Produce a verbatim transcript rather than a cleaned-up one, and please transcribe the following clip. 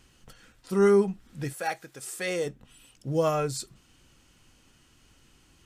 through the fact that the Fed was